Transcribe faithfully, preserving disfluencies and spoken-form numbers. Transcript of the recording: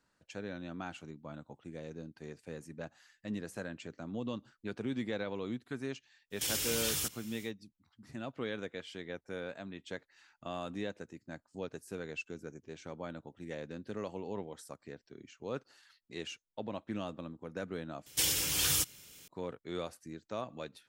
cserélni, a második Bajnokok Ligája döntőjét fejezi be ennyire szerencsétlen módon. Ugye ott a Rüdigerrel való ütközés, és hát csak hogy még egy apró érdekességet említsek, a The Athleticnek volt egy szöveges közvetítése a Bajnokok Ligája döntőről, ahol orvos szakértő is volt, és abban a pillanatban, amikor De Bruyne akkor ő azt írta, vagy